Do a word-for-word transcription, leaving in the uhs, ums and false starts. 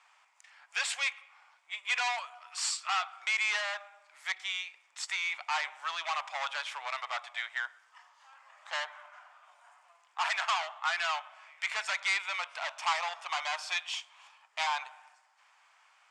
This week, you know, uh, media, Vicky, Steve, I really want to apologize for what I'm about to do here. Okay? I know, I know. Because I gave them a, a title to my message, and